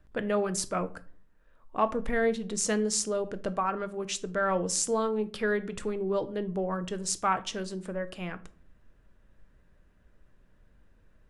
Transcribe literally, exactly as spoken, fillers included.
but no one spoke. While preparing to descend the slope at the bottom of which the barrel was slung and carried between Wilton and Bourne to the spot chosen for their camp.